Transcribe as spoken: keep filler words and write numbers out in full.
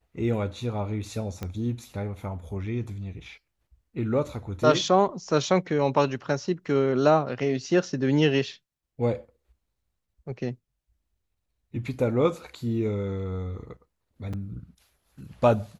et on va dire à réussir dans sa vie parce qu'il arrive à faire un projet et devenir riche. Et l'autre à côté, Sachant, sachant qu'on part du principe que là, réussir, c'est devenir riche. ouais. Ok. Et puis t'as l'autre qui, euh, bah, n- pas